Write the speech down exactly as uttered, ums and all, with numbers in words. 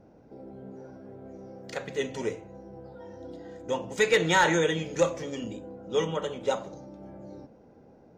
capitaine Touré donc bu fekkee ñaar yooyu lañu njortu ñun ni loolu moo tax ñu jàpp ko